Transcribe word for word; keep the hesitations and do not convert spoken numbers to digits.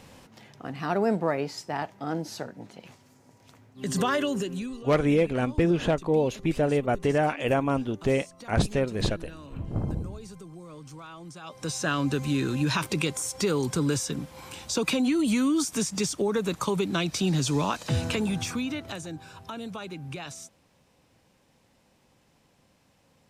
on how to embrace that uncertainty. Guardiek Lampedusako ospitale batera eraman dute azter dezaten. Out the sound of you. You have to get still to listen. So can you use this disorder that COVID nineteen has wrought? Can you treat it as an uninvited guest?